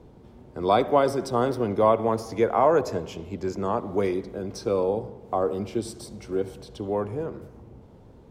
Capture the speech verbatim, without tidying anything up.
And likewise, at times when God wants to get our attention, he does not wait until our interests drift toward him.